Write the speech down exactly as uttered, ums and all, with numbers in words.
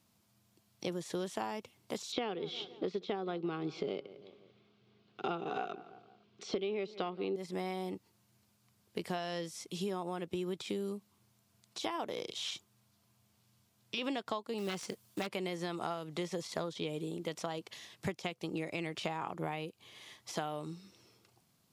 It was suicide? That's childish. That's a childlike mindset. Uh, sitting here stalking this man because he don't want to be with you, childish. Even the coping mes- mechanism of disassociating, that's like protecting your inner child, right? So